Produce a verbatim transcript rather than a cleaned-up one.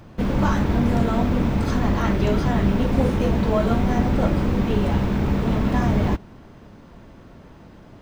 ก็อ่านตั้งเยอะแล้วขนาดอ่านเยอะขนาดนี้นี่คุณเตรียมตัวเรื่องงานตั้งเกือบครึ่งปีอะยังไม่ได้เลยอะ